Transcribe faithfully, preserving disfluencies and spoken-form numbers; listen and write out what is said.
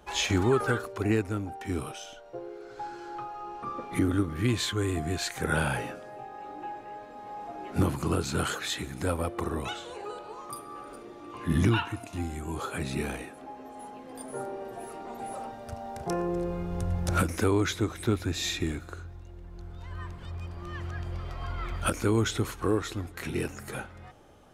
Чего так предан пес и в любви своей бескраен, но в глазах всегда вопрос, любит ли его хозяин. От того, что кто-то сек, от того, что в прошлом клетка,